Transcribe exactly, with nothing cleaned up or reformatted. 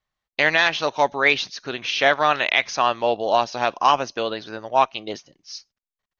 International corporations including Chevron and ExxonMobil also have office buildings within walking distance.